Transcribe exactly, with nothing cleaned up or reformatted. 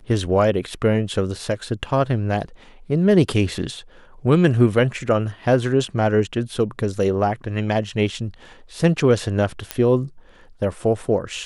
His wide experience of the sex had taught him that, in many cases, women who ventured on hazardous matters did so because they lacked an imagination sensuous enough to feel their full force.